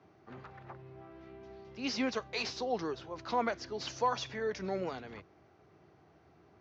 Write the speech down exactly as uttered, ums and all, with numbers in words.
These units are ace soldiers who have combat skills far superior to normal enemy.